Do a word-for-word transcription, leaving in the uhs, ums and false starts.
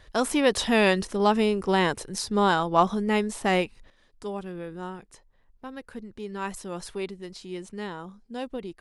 Elsie returned the loving glance and smile, while her namesake daughter remarked, "Mamma couldn't be nicer or sweeter than she is now. Nobody